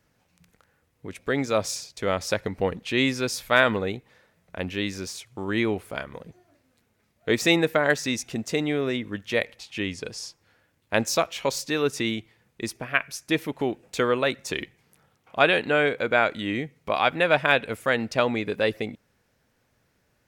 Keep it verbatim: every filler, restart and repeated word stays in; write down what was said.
Which brings us to our second point, Jesus' family and Jesus' real family. We've seen the Pharisees continually reject Jesus, and such hostility is perhaps difficult to relate to. I don't know about you, but I've never had a friend tell me that they think